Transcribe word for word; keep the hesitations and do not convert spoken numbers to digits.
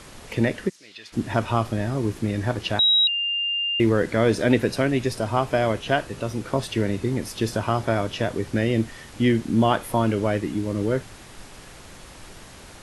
connect with me, just have half an hour with me and have a chat, see where it goes. And if it's only just a half hour chat, it doesn't cost you anything. It's just a half hour chat with me, and you might find a way that you want to work.